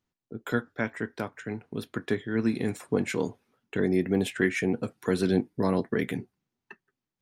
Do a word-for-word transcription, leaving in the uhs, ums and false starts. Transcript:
The Kirkpatrick Doctrine was particularly influential during the administration of President Ronald Reagan.